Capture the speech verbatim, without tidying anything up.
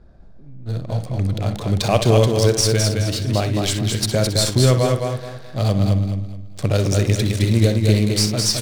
auch, auch mit einem Kommentator besetzt werden, nicht immer jeder Spielexperte, wie es früher war. Ähm, von daher sehe ich natürlich weniger Games als